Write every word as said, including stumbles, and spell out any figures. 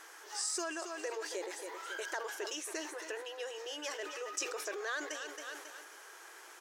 Solo de mujeres. Estamos felices, nuestros niños y niñas del Club Chico Fernández.